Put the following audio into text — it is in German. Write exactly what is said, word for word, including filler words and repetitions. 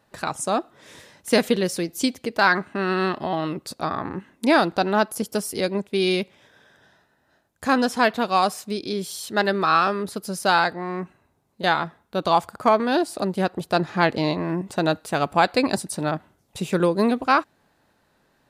krasser. Sehr viele Suizidgedanken und ähm, ja, und dann hat sich das irgendwie, kam das halt heraus, wie ich, meine Mom sozusagen, ja, da drauf gekommen ist und die hat mich dann halt in zu einer Therapeutin, also zu einer Psychologin gebracht.